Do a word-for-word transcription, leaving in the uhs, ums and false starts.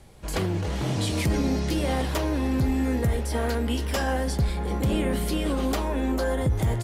She couldn't be at home in the nighttime because it made her feel alone, but at that